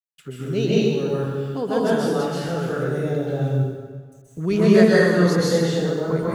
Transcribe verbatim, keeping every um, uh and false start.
Which was neat. Oh, that's a lot tougher, and, um, we had that conversation at one point.